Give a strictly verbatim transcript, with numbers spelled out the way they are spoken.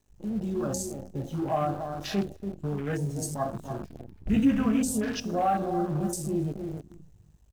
in the U S that you are fit for residency part of surgery? Did you do research while you were investigating